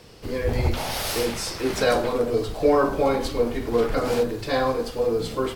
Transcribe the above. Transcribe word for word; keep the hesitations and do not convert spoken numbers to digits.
Community. It's, it's at one of those corner points when people are coming into town. It's one of those first